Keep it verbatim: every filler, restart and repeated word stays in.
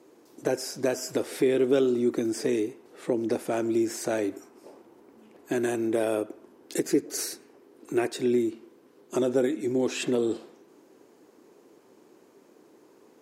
That's, that's the farewell, you can say, from the family's side. And, and uh, it's, it's naturally another emotional